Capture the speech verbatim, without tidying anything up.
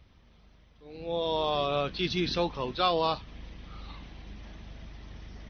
中喎，次次掃口罩啊！